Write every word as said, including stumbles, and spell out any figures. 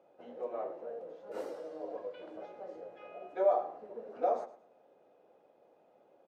ビートのある歌いとしてお届けいたします。ではラスト